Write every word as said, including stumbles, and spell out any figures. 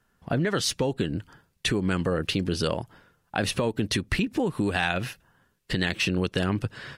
I've never spoken to a member of Team Brazil. I've spoken to people who have connection with them, but,